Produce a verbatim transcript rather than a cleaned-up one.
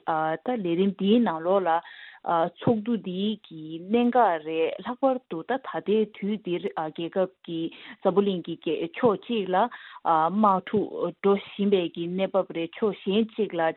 ta lerim di na lo la chokdu di ki nenga re lakwar tu ta thade thu dir age ka ki sabuling ki ke cho chi la ma thu do simbe ki ne pa pre cho shin chi la